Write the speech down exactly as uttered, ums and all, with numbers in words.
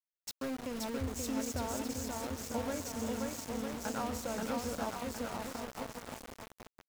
sprinkling a little sea salt over its leaves, and also a drizzle of